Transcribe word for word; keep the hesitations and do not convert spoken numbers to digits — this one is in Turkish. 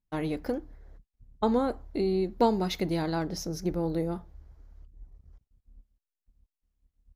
yakın. Ama e, bambaşka diyarlardasınız gibi oluyor.